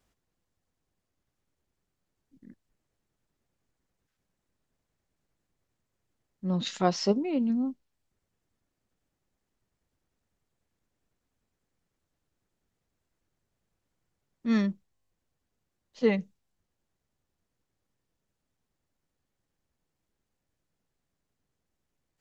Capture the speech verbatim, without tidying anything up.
Não se faça a mínima. Hum, sim.